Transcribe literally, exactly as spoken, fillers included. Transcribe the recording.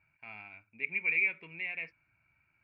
हाँ देखनी पड़ेगी अब तुमने यार ऐस-